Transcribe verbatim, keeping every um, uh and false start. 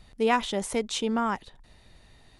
The usher said she might.